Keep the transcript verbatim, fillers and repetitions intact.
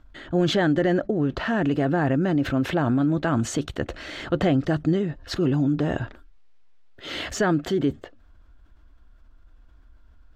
Hon kände den outhärdliga värmen ifrån flamman mot ansiktet och tänkte att nu skulle hon dö. Samtidigt